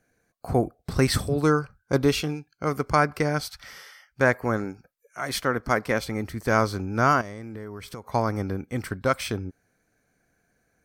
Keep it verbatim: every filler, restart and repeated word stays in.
quote, placeholder edition of the podcast. Back when I started podcasting in two thousand nine, they were still calling it an introduction.